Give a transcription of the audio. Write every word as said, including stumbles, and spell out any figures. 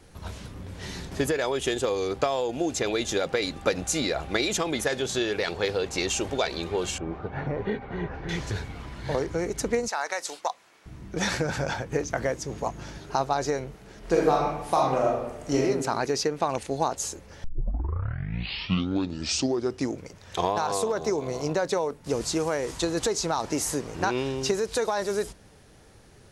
所以这两位选手到目前为止啊，被本季啊每一场比赛就是两回合结束，不管赢或输。我我这边想来盖主堡，也想盖主堡，他发现对方放了冶炼厂，他就先放了孵化池。因为你输了就第五名，哦、那输了第五名，赢的就有机会，就是最起码有第四名。嗯、那其实最关键就是。